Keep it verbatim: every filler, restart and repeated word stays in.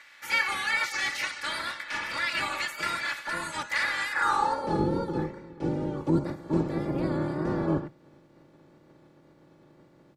Всего лишь на чуток, мою весну на хутор. Хутор, хуторя.